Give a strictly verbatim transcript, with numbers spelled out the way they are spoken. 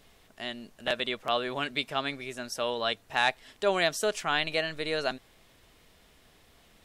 and that video probably wouldn't be coming because I'm so like packed. Don't worry, I'm still trying to get in videos. I'm